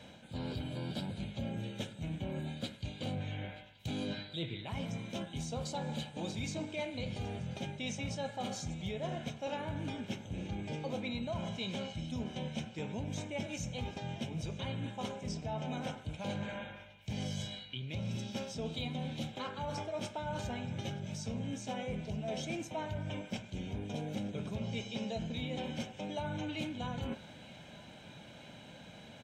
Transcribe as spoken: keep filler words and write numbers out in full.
Lieve leid, ich sag's euch, was ich so gern möcht, das ist ja fast wie ein Traum. Aber wenn ich nachdenk, du, der Wunsch, der ist echt und so einfach, das glaubt man keiner. Ich möcht so gern ein Austragsbauer sein, gesund sein und ein schönes Weib. Da konnte ich in der Früh lang, lang, lang